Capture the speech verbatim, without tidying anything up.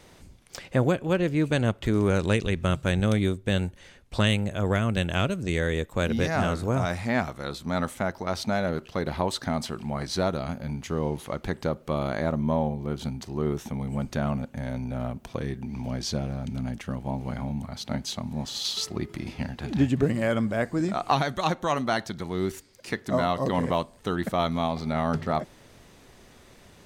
And what what have you been up to uh, lately, Bump? I know you've been playing around and out of the area quite a bit yeah, now as well. I have. As a matter of fact, last night I played a house concert in Wayzata and drove. I picked up uh, Adam Moe, lives in Duluth, and we went down and uh, played in Wayzata, and then I drove all the way home last night, so I'm a little sleepy here today. Did you bring Adam back with you? Uh, I, I brought him back to Duluth, kicked him oh, out, okay. going about thirty-five miles an hour, dropped